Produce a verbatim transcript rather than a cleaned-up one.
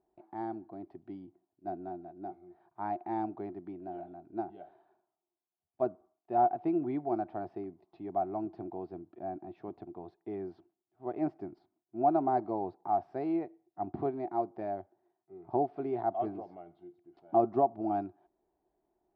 I am going to be no, no, no, no. Mm-hmm. I am going to be no, yeah. no, no, no. Yeah. But the, I think we want to try to say to you about long-term goals and, and, and short-term goals is, for instance, one of my goals, I'll say it, I'm putting it out there, mm. hopefully it happens. I'll drop mine too, to be fair. I'll drop one.